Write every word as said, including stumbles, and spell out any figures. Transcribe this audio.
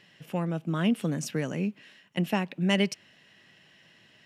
form of mindfulness, really. In fact, meditation